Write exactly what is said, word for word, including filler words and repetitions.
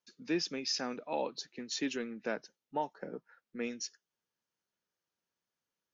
This may sound odd considering that "Moko" means